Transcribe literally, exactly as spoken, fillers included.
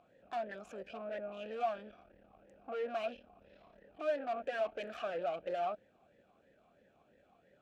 เอาหนังสือพิมพ์วันนี้ลองรู้ไหมว่าน้องเตลเป็นข่าวใหญ่ไปแล้ว